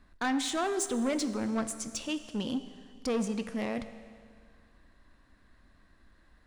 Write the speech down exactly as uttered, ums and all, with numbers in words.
I'm sure Mister Winterbourne wants to take me, Daisy declared.